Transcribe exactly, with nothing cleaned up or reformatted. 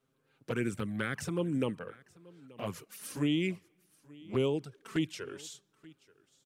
but it is the maximum number of free-willed creatures